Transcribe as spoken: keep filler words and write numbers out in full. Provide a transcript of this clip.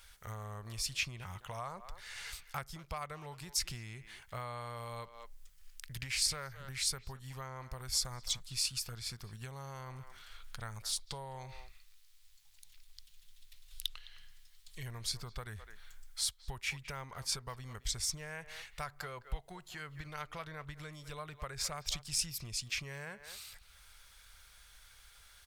uh, měsíční náklad a tím pádem logicky uh, Když se, když se podívám, padesát tři tisíc, tady si to vydělám, krát sto, jenom si to tady spočítám, ať se bavíme přesně, tak pokud by náklady na bydlení dělaly padesát tři tisíc měsíčně,